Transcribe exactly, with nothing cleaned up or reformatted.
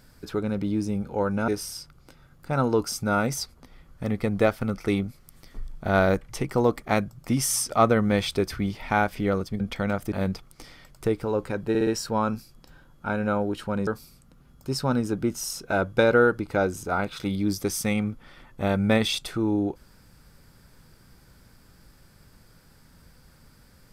we're going to be using or not. This kind of looks nice, and we can definitely uh, take a look at this other mesh that we have here. Let me turn off the and take a look at this one. I don't know which one is. This one is a bit uh, better because I actually use the same uh, mesh to